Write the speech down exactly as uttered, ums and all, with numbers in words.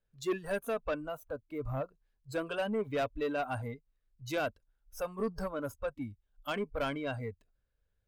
जिल्ह्याचा पन्नास टक्के भाग जंगलाने व्यापलेला आहे, ज्यात समृद्ध वनस्पती आणि प्राणी आहेत.